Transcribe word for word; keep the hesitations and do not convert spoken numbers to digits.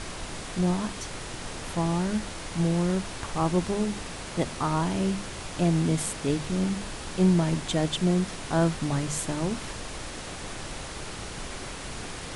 not far more probable that I am mistaken in my judgment of myself?